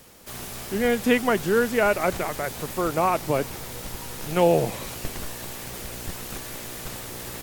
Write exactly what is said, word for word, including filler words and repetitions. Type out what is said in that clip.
You're going to take my jersey? I, I, I prefer not, but no.